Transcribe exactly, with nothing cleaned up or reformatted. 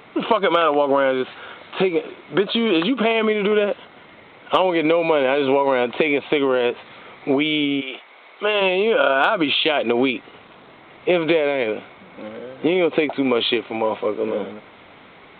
The fuck am I to walk around just taking, bitch, you, is you paying me to do that? I don't get no money. I just walk around taking cigarettes, weed. Man, you, uh, I'll be shot in a week. If that ain't it. You ain't gonna take too much shit from motherfucker, man.